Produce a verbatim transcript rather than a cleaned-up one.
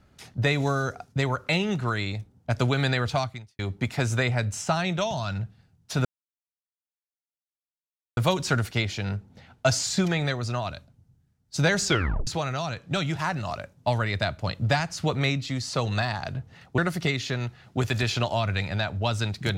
they were they were angry at the women they were talking to because they had signed on to the vote certification assuming there was an audit. So they're saying, just want an audit. No, you had an audit already at that point. That's what made you so mad. Certification with additional auditing, and that wasn't good.